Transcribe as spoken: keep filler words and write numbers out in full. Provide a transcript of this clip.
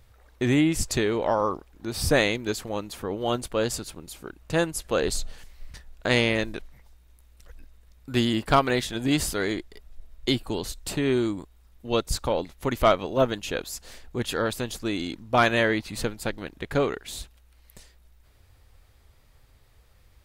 these two are the same. This one's for ones place, this one's for tens place, and the combination of these three equals two what's called forty-five eleven chips, which are essentially binary to seven segment decoders.